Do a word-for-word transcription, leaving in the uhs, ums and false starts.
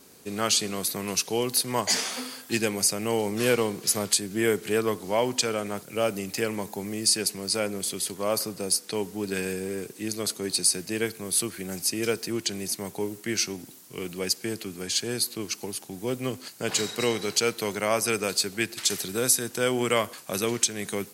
Našim osnovnoškolcima idemo sa novom mjerom, znači bio je prijedlog vaučera, na radnim tijelima komisije smo zajedno se usuglasili da to bude iznos koji će se direktno sufinancirati učenicima koji upišu dvadeset petu dvadeset šestu školsku godinu. Znači od prvog do četvrtog razreda će biti četrdeset eura, a za učenike od